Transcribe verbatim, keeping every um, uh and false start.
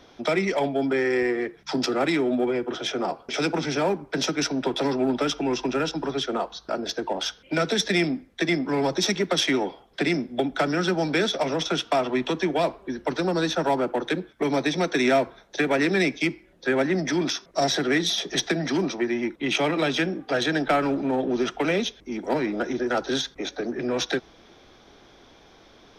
Voluntari a un bon bé funcionari o un bon bé professional. Això de professional penso que som tots, els voluntaris com els funcionaris són professionals en aquest cos. Nosaltres tenim, tenim la mateixa equipació, tenim bom, camions de bombers als nostres parts, vull dir, tot igual. Portem la mateixa roba, portem el mateix material, treballem en equip, treballem junts, als serveis estem junts, vull dir, i això la gent, la gent encara no, no ho desconeix i, bueno, i, i nosaltres estem, no estem